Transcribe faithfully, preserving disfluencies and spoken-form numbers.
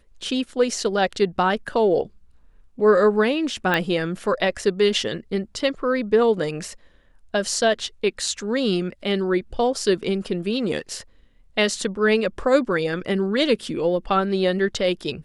chiefly selected by Cole, were arranged by him for exhibition in temporary buildings of such extreme and repulsive inconvenience as to bring opprobrium and ridicule upon the undertaking.